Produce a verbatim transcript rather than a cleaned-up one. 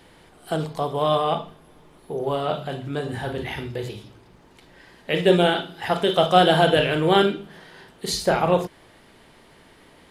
القضاء والمذهب الحنبلي. عندما حقيقة قال هذا العنوان استعرضت